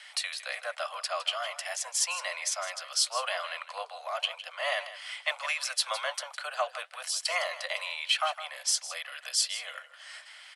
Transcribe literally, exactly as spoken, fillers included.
Tuesday that the hotel giant hasn't seen any signs of a slowdown in global lodging demand and believes its momentum could help it withstand any choppiness later this year.